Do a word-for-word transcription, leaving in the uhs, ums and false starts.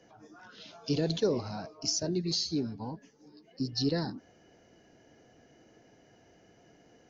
iraryoha isa n'ibishyimbo igira